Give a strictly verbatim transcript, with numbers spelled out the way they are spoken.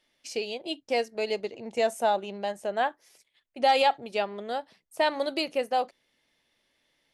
şeyin. İlk kez böyle bir imtiyaz sağlayayım ben sana. Bir daha yapmayacağım bunu. Sen bunu bir kez daha oku.